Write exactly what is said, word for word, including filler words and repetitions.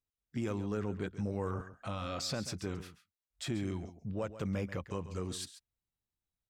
be a little bit more uh, sensitive to what the makeup of those